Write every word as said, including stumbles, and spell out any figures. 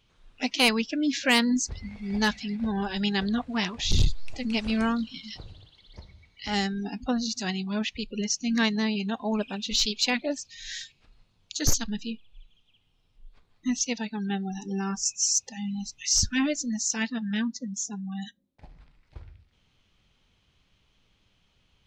Okay, we can be friends, but nothing more. I mean, I'm not Welsh. Don't get me wrong here. Um, apologies to any Welsh people listening. I know you're not all a bunch of sheep shaggers. Just some of you. Let's see if I can remember where that last stone is. I swear it's in the side of a mountain somewhere.